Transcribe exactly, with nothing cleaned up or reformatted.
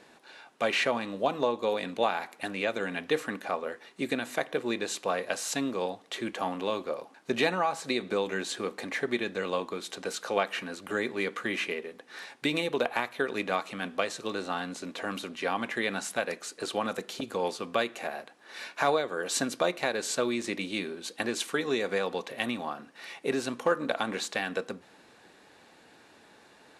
By showing one logo in black and the other in a different color, you can effectively display a single two-toned logo. The generosity of builders who have contributed their logos to this collection is greatly appreciated. Being able to accurately document bicycle designs in terms of geometry and aesthetics is one of the key goals of BikeCAD. However, since BikeCAD is so easy to use and is freely available to anyone, it is important to understand that the